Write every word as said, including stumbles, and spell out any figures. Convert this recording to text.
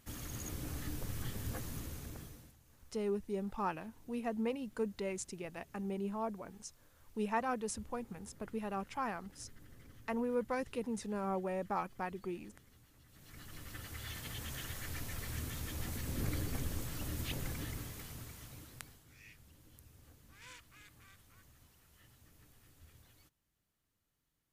Day with the Impala. We had many good days together and many hard ones. We had our disappointments, but we had our triumphs, and we were both getting to know our way about by degrees.